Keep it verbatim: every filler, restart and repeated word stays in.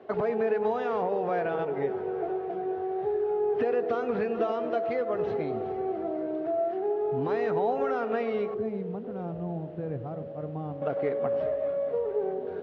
भाई मेरे मोया हो वैरान गे तेरे तंग जिंदान दा के बन सी मैं होवना नहीं कहीं मनना नो तेरे हर फरमान दा के बन सी।